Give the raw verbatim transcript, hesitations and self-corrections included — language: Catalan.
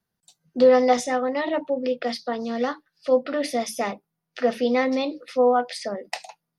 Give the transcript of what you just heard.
Durant la Segona República Espanyola fou processat, però finalment fou absolt.